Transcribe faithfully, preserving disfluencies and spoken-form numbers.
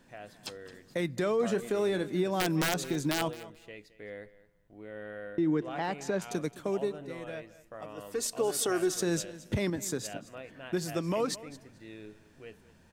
A Doge affiliate of Elon Musk is now Shakespeare. We're with access to the coded data of the fiscal services payment system. This is the most to do with